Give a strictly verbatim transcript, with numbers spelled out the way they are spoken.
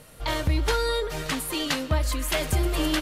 Everyone can see what you said to me.